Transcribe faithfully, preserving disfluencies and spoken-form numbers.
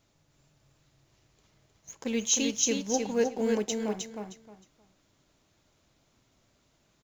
включите буквы умочка